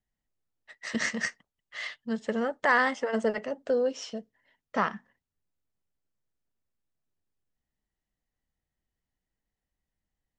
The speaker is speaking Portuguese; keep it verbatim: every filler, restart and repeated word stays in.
Vassoura na taxa, vassoura catuxa. Tá.